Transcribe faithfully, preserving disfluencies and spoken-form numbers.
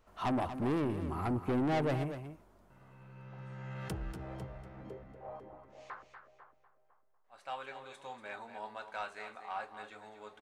हम अपने ईमान के न रहें। अस्सलाम वालेकुम दोस्तों, मैं हूं मोहम्मद काजिम। आज मैं जो हूं वो